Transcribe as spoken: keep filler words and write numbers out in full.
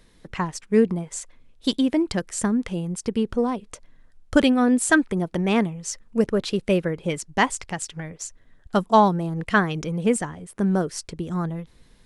Past rudeness, he even took some pains to be polite, putting on something of the manners with which he favored his best customers, of all mankind in his eyes the most to be honored.